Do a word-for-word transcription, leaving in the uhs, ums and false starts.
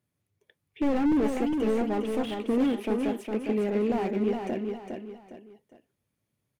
Flera av mina släktingar har valt forskningen framför att spekulera i lägenheter.